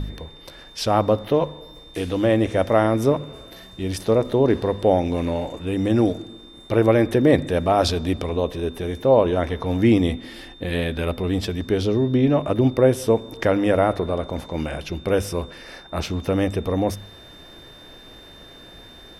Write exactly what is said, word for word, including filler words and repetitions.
Sabato e domenica a pranzo i ristoratori propongono dei menù prevalentemente a base di prodotti del territorio, anche con vini eh, della provincia di Pesaro Urbino, ad un prezzo calmierato dalla Confcommercio, un prezzo assolutamente promozionale.